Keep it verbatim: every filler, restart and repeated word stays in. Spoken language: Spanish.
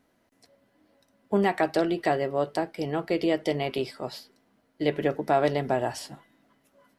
Una católica devota que no quería tener hijos, le preocupaba el embarazo.